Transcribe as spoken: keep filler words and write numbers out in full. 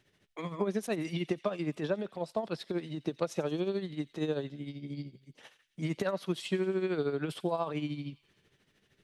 Ouais, c'est ça, il il était pas il était jamais constant parce qu'il était pas sérieux, il était, heu, il il était insoucieux, heu, le soir, il